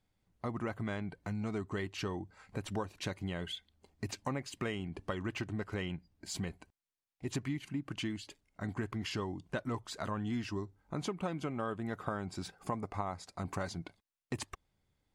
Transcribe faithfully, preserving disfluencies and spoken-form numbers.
I would recommend another great show that's worth checking out. It's Unexplained by Richard MacLean Smith. It's a beautifully produced and gripping show that looks at unusual and sometimes unnerving occurrences from the past and present. It's